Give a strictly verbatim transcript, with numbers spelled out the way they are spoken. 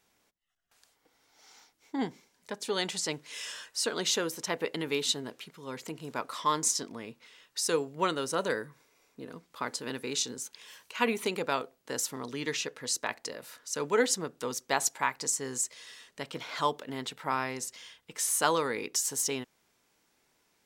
Hmm, that's really interesting. Certainly shows the type of innovation that people are thinking about constantly. So one of those other, you know, parts of innovation is, how do you think about this from a leadership perspective? So what are some of those best practices that can help an enterprise accelerate sustainability?